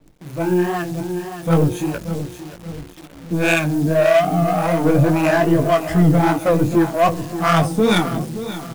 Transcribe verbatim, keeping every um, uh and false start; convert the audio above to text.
band fellowship. And uh, I was in the annual True Vine Fellowship up I assume